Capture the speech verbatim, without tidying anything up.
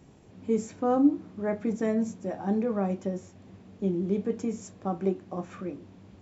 His firm represents the underwriters in Liberty's public offering